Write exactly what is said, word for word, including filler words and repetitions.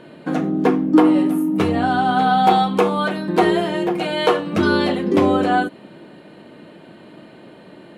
Este amor me quema el corazón.